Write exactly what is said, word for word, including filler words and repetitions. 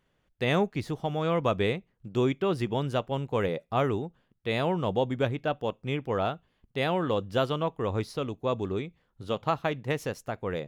তেওঁ কিছু সময়ৰ বাবে দ্বৈত জীৱন যাপন কৰে আৰু তেওঁৰ নৱবিবাহিতা পত্নীৰ পৰা তেওঁৰ লজ্জাজনক ৰহস্য লুকুৱাবলৈ যথাসাধ্যে চেষ্টা কৰে।